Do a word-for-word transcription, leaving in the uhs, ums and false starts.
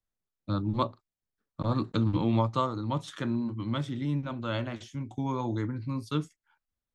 الم... الم... ومعترض الماتش كان ماشي لينا مضيعين عشرين كورة وجايبين اتنين صفر.